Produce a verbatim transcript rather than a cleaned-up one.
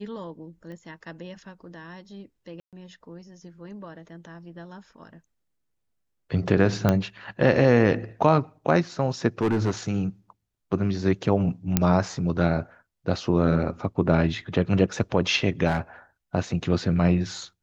E logo, falei assim, acabei a faculdade, peguei minhas coisas e vou embora tentar a vida lá fora. Interessante. É, é, qua- quais são os setores, assim, podemos dizer que é o máximo da, da sua faculdade? Onde é, onde é que você pode chegar, assim, que você mais